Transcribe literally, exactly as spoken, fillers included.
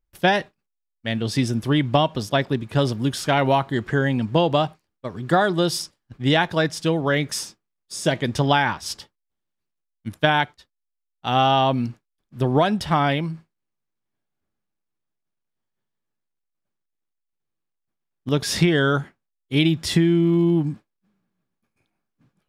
Fett. Mando Season three bump is likely because of Luke Skywalker appearing in Boba, but regardless, the Acolyte still ranks second to last. In fact, um, the runtime looks here, eighty-two,